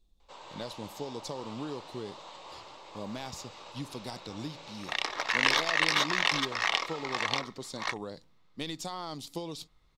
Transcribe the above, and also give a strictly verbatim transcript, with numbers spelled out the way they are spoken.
And that's when Fuller told him real quick, well, Master, you forgot the leap year. When they added in the leap year, Fuller was one hundred percent correct. Many times, Fuller